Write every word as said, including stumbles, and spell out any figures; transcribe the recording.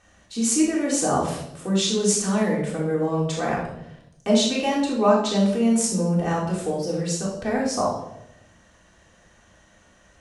She seated herself, for she was tired from her long tramp, and she began to rock gently and smooth out the folds of her silk parasol.